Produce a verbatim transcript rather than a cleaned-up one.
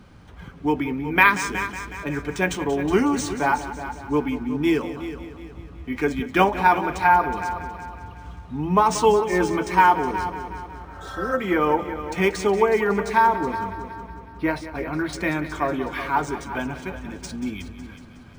will be massive, and your potential to lose fat will be nil, because you don't have a metabolism. Muscle is metabolism. Cardio takes away your metabolism. Yes, I understand cardio has its benefit and its need,